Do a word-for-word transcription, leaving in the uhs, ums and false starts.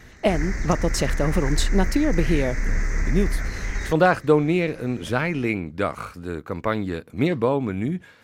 En wat dat zegt over ons natuurbeheer. Benieuwd. Vandaag Doneer een Zaailingdag. De campagne Meer bomen nu